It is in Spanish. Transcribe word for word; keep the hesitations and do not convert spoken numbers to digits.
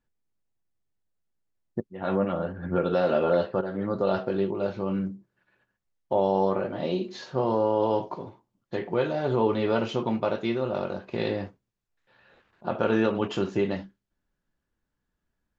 Ya, bueno, es verdad, la verdad es que ahora mismo todas las películas son o remakes o co- secuelas o universo compartido. La verdad es que ha perdido mucho el cine.